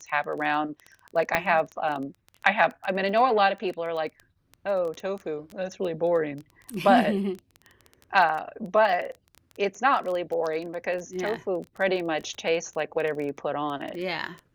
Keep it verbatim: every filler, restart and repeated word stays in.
have around. Like I have, um, I have, I mean, I know a lot of people are like, oh, tofu, that's really boring. But, uh, but it's not really boring because yeah. tofu pretty much tastes like whatever you put on it. Yeah.